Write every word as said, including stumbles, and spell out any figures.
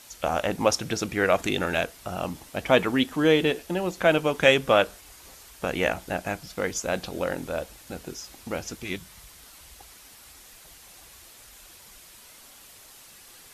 Uh, it must have disappeared off the internet. Um, I tried to recreate it, and it was kind of okay, but but yeah, that, that was very sad to learn that that this recipe